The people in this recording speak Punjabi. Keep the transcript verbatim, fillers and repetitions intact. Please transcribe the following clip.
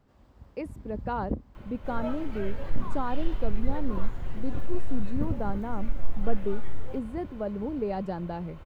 ਇਸ ਪ੍ਰਕਾਰ ਬੀਕਾਨੇ ਦੇ ਚਾਰਨ ਕਵੀਆਂ ਨੂੰ ਬਿੱਟੂ ਸੁੱਜਿਓ ਦਾ ਨਾਮ ਬੜੇ ਇੱਜ਼ਤ ਵਲਵੋਂ ਲਿਆ ਜਾਂਦਾ ਹੈ।